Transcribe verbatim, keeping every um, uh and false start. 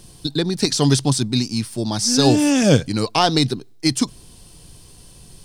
let me take some responsibility for myself. Yeah. You know, I made them. It took